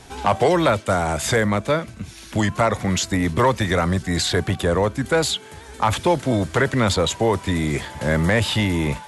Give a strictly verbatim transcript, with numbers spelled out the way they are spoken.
Από όλα τα θέματα που υπάρχουν στην πρώτη γραμμή της επικαιρότητας, αυτό που πρέπει να σας πω ότι ε, με έχει